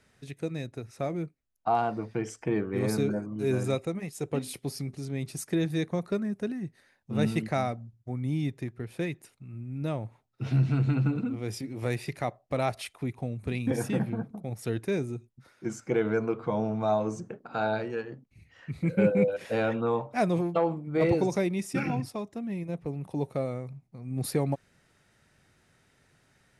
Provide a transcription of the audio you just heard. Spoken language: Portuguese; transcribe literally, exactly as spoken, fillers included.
de caneta, sabe? Ah, dá pra E escrever, você, né? Verdade. exatamente, você pode, tipo, simplesmente escrever com a caneta ali. Vai ficar Hum. bonito e perfeito? Não. Vai, fi- vai ficar prático e compreensível? Com certeza. Escrevendo com o mouse. Ai, ai. É, não. É, no, dá pra Talvez. colocar inicial só também, né? Pra não colocar, não ser uma